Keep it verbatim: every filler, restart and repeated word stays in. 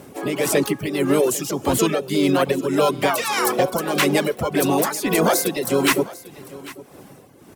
Niggas ain't keeping it real, so so so log in or them go log out. Economy, yeah, me problem. Once you dey hustle, the job we go.